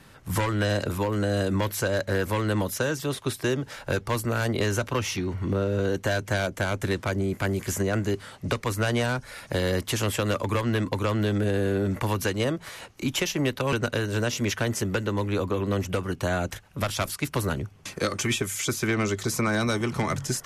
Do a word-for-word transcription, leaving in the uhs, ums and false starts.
wolne, wolne moce, wolne moce. W związku z tym Poznań zaprosił te, te, teatry pani, pani Krystyny Jandy do Poznania, cieszą się one ogromnym, ogromnym powodzeniem i cieszy mnie to, że, że nasi mieszkańcy będą mogli oglądać dobry teatr warszawski w Poznaniu. Ja, oczywiście wszyscy wiemy, że Krystyna Janda wielką artystką